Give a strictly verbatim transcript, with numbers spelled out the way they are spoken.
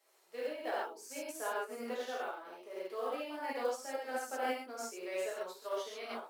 Deveta, u svim saveznim državama i teritorijima nedostaje transparentnosti vezano uz trošenje novca.